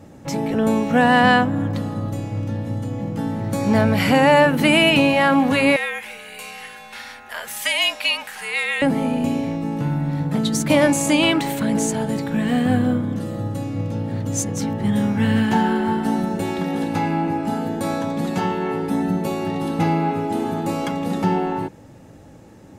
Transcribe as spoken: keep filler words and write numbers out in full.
Ticking around, and I'm heavy, I'm weary, not thinking clearly. I just can't seem to find solid ground since you've been around.